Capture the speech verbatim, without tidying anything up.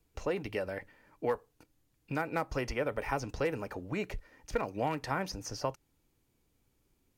played together, or not not played together, but hasn't played in like a week. It's been a long time since the Celtics.